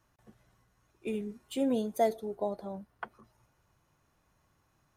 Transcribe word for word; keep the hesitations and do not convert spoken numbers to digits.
与居民在租沟通